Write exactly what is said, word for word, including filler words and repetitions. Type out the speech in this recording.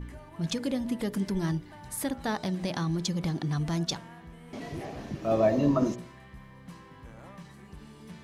Mojogedang tiga Gentungan, serta M T A Mojogedang enam Bancak. Bahwa ini men